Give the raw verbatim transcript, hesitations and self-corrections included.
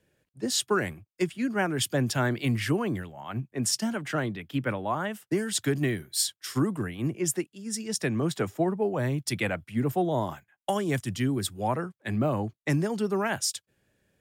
This spring, if you'd rather spend time enjoying your lawn instead of trying to keep it alive, there's good news. TruGreen is the easiest and most affordable way to get a beautiful lawn. All you have to do is water and mow, and they'll do the rest.